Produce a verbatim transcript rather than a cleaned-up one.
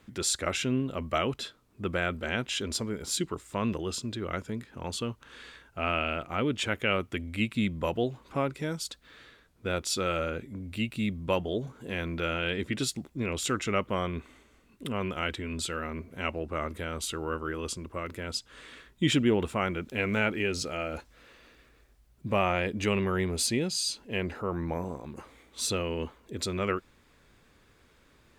discussion about The Bad Batch, and something that's super fun to listen to, I think, also, uh, I would check out the Geeky Bubble podcast. That's uh, Geeky Bubble, and uh, if you just, you know, search it up on on iTunes or on Apple Podcasts or wherever you listen to podcasts, you should be able to find it. And that is uh, by Jonah Marie Macias and her mom. So it's another